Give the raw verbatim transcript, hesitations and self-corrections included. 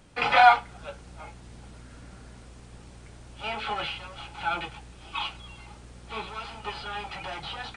A handful of shells found it. It wasn't designed to digest